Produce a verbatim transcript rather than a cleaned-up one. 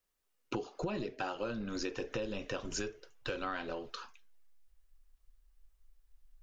Pourquoi les paroles nous étaient-elles interdites de l'un à l'autre?